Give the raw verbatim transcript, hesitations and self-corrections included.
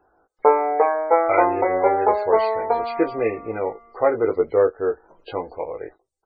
I'm using only the first strings, which gives me, you know, quite a bit of a darker tone quality.